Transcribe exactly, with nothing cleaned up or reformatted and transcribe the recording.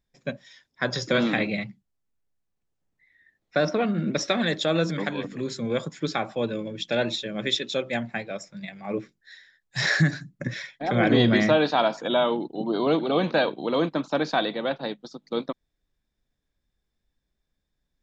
محدش استفاد حاجه امم يعني. فطبعا بس طبعا الاتش ار لازم برافو يحلل والله. فلوس، وبياخد فلوس على الفاضي وما بيشتغلش، ما فيش اتش ار بيعمل حاجه اصلا يعني، معروف. يعني بي- كمعلومه يعني. بيسرش على اسئله و- و- ولو انت ولو انت مسرش على الاجابات هيتبسط، لو انت